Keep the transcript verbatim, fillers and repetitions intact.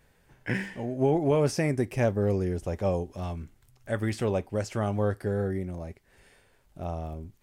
What I was saying to Kev earlier is like, oh, um, every sort of like restaurant worker, you know, like, um,